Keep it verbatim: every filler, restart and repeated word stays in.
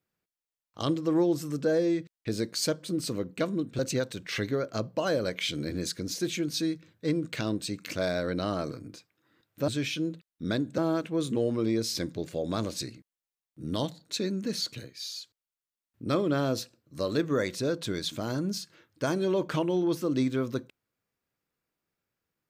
Under the rules of the day, his acceptance of a government pledge had to trigger a by-election in his constituency in County Clare in Ireland. That position meant that was normally a simple formality. Not in this case. Known as the Liberator to his fans, Daniel O'Connell was the leader of the